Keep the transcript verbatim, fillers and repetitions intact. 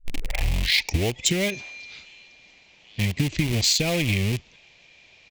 Go up to it, and Goofy will sell you